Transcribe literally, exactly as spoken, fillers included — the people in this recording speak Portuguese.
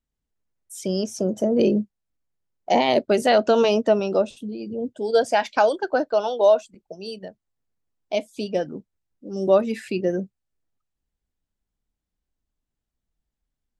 Sim, sim, entendi. É, pois é, eu também, também gosto de, de um tudo, assim, acho que a única coisa que eu não gosto de comida é fígado. Não gosto de fígado.